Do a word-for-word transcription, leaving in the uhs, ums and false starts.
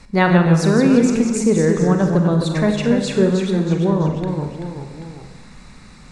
Now, the Missouri is considered one of the most treacherous rivers in the world.